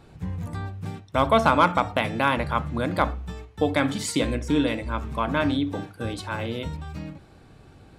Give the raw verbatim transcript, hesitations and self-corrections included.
เราก็สามารถปรับแต่งได้นะครับเหมือนกับโปรแกรมที่เสียเงินซื้อเลยนะครับก่อนหน้านี้ผมเคยใช้